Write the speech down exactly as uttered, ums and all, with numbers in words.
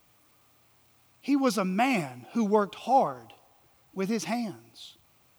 He was a man who worked hard with his hands.